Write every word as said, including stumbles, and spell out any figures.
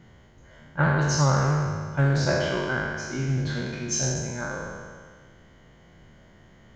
At the time, homosexual acts, even between consenting adults,